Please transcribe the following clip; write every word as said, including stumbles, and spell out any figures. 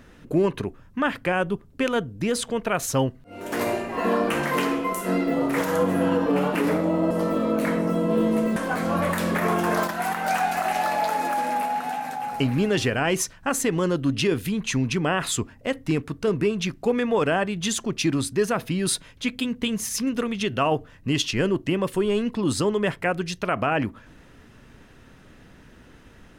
Encontro marcado pela descontração. Em Minas Gerais, a semana do dia vinte e um de março é tempo também de comemorar e discutir os desafios de quem tem síndrome de Down. Neste ano, o tema foi a inclusão no mercado de trabalho.